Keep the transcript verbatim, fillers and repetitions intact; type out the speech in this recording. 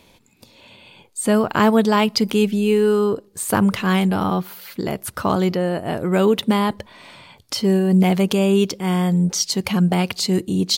So I would like to give you some kind of, let's call it a, a roadmap to navigate and to come back to each